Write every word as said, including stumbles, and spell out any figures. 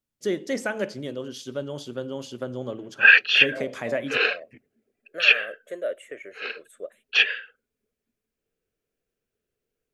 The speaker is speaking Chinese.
这这三个景点都是十分钟、十分钟、十分钟的路程，所以可以排在一起。那真的确实是不错。